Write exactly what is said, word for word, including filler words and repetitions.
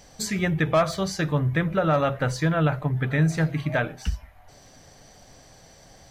un siguiente paso se contempla la adaptación a las competencias digitales.